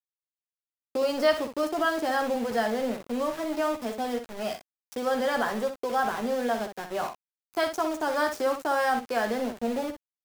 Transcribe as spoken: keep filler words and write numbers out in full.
조인재 국토소방재난본부장은 근무환경 개선을 통해 직원들의 만족도가 많이 올라갔다며 새 청사가 지역사회와 함께하는 공공